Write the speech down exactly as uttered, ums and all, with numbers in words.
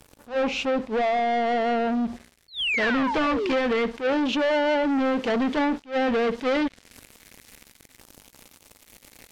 Proche toi, car du temps qu'elle était jeune, car du temps qu'elle était